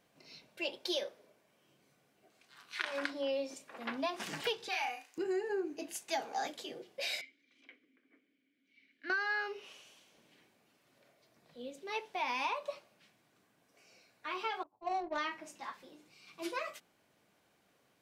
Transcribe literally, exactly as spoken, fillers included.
Pretty cute. And here's the next picture. Woohoo! It's still really cute. Mom, here's my bed. I have a whole whack of stuffies. And that's